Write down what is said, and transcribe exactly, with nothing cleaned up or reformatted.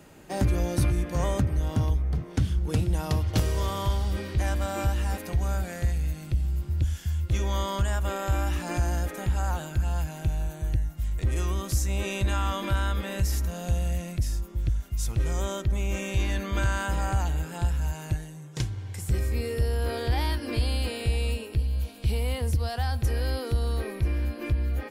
Yours, we both know, we know. You won't ever have to worry. You won't ever have to hide. And you've seen all my mistakes, so look me in my eyes. Cause if you let me, here's what I'll do.